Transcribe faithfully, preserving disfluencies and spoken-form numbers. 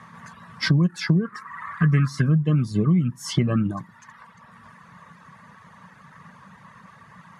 Cwiṭ cwiṭ ad nesbedd amezruy n tsekla-nneɣ.